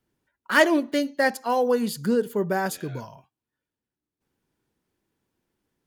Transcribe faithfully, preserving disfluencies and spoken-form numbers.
I don't think that's always good for basketball.